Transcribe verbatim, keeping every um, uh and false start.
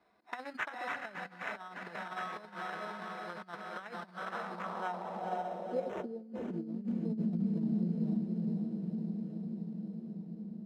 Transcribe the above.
Having said that,